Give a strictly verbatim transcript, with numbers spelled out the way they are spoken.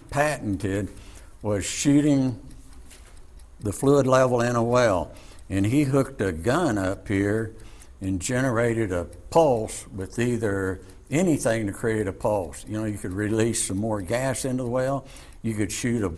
patented was shooting the fluid level in a well. And he hooked a gun up here and generated a pulse with either anything to create a pulse. You know, you could release some more gas into the well, you could shoot a